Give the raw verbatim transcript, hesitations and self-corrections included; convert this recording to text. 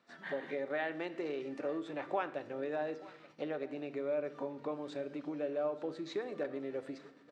porque realmente introduce unas cuantas novedades en lo que tiene que ver con cómo se articula la oposición y también el oficio.